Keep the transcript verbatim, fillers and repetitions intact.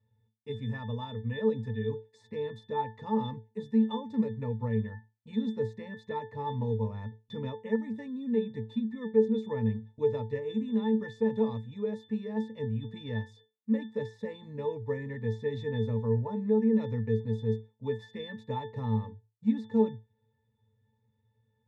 If you have a lot of mailing to do, Stamps dot com is the ultimate no-brainer. Use the Stamps dot com mobile app to mail everything you need to keep your business running with up to eighty-nine percent off U S P S and U P S. Make the same no-brainer decision as over one million other businesses with Stamps dot com. Use code